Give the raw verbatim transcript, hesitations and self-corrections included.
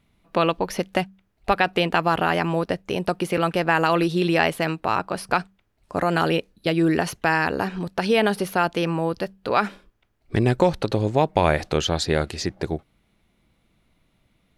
loppujen lopuksi sitten pakattiin tavaraa ja muutettiin. Toki silloin keväällä oli hiljaisempaa, koska korona oli ja jylläs päällä, mutta hienosti saatiin muutettua. Mennään kohta tuohon vapaaehtoisasiaankin sitten, kun